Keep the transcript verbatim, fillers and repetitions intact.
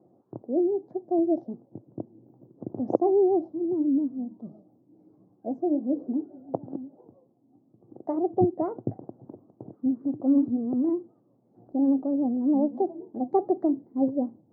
tiene poca dirección. Los aires no más de todo. Eso lo ves, ¿no? Cartoon Cat. No sé cómo se llama. Ya no me acuerdo el nombre. Es que recatucan. Ahí ya.